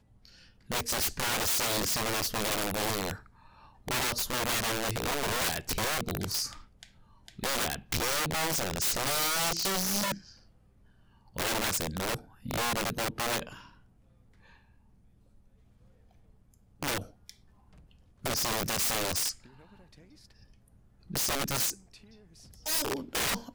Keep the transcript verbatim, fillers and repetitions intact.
Let's explore the scene and see what else we got over here. What else we got over here? Oh, we got tables. We got tables and slices. Oh, that's it, no. You gotta go through it. Oh. Let's see what this is. You know what I taste? Let's see what this... Tears. Oh, no.